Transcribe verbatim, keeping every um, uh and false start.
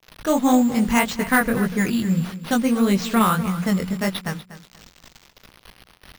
Go home and patch the carpet with your Eton, something really strong, and send it to fetch them.